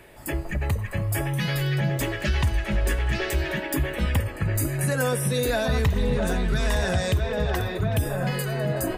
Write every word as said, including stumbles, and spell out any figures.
Say I